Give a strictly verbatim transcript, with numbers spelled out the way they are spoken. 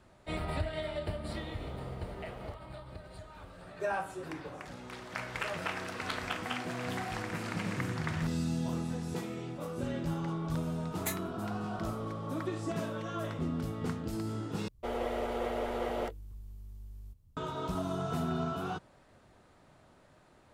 Grazie Nicola.